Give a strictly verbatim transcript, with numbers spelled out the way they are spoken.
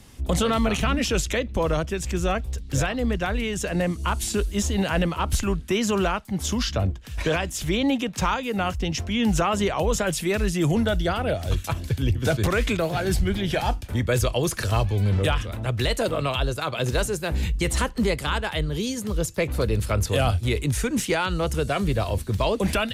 Und so ein amerikanischer Skateboarder hat jetzt gesagt, ja. seine Medaille ist, einem ist in einem absolut desolaten Zustand. Bereits wenige Tage nach den Spielen sah sie aus, als wäre sie hundert Jahre alt. Ach, da bröckelt auch alles Mögliche ab. Wie bei so Ausgrabungen oder ja. so. Da blättert auch noch alles ab. Also das ist, jetzt hatten wir gerade einen riesen Respekt vor den Franzosen. Ja. Hier in fünf Jahren Notre Dame wieder aufgebaut. Und dann